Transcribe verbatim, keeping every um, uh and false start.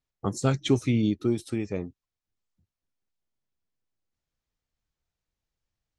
انصحك تشوفي توي ستوري تاني.